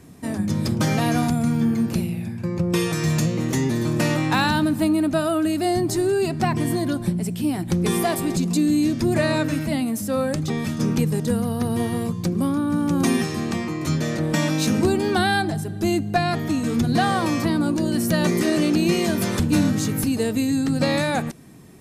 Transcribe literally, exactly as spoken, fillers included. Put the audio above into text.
But I don't care. I'm thinking about leaving too. You pack as little as you can, cause that's what you do. You put everything in storage and give the dog to mom. She wouldn't mind, there's a big backfield. And a long time ago they stopped turning heels. You should see the view there.